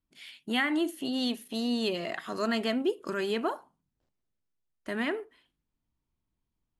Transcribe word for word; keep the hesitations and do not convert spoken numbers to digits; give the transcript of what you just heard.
يعني في في حضانة جنبي قريبة. تمام.